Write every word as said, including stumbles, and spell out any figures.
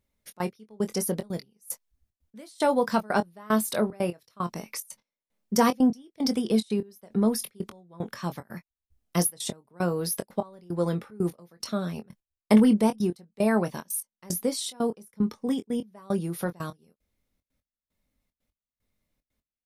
by people with disabilities. This show will cover a vast array of topics, diving deep into the issues that most people won't cover. As the show grows, the quality will improve over time, and we beg you to bear with us, as this show is completely value for value.